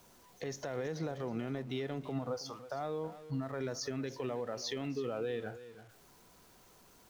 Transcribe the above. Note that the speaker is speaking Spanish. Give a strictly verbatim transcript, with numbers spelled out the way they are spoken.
Esta vez las reuniones dieron como resultado una relación de colaboración duradera.